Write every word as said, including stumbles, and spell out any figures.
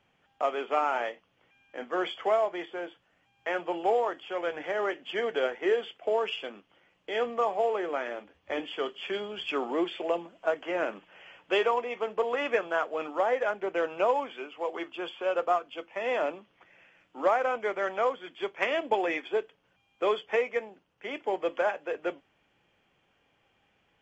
of his eye. In verse twelve he says, and the Lord shall inherit Judah, his portion, in the Holy Land, and shall choose Jerusalem again. They don't even believe in that one. Right under their noses, what we've just said about Japan, right under their noses, Japan believes it. Those pagan people, the the, the